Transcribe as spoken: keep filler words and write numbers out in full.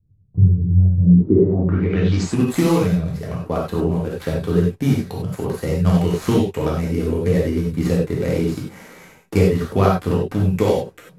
quello che riguarda le spese pubbliche per l'istruzione, noi siamo al quattro virgola uno per cento del P I L, come forse è noto, sotto la media europea dei ventisette paesi che è del quattro virgola otto.